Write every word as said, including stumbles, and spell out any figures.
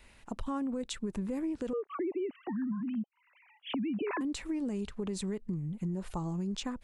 upon which, with very little previous ceremony, she began to relate what is written in the following chapter.